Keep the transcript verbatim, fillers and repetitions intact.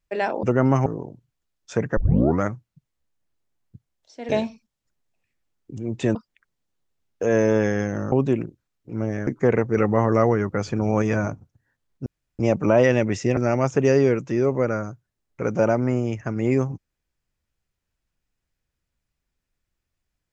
El agua. Creo que es más cerca popular. Cerca. ¿Qué? Siento, eh, útil. Me que respirar bajo el agua. Yo casi no voy a ni a playa ni a piscina. Nada más sería divertido para retar a mis amigos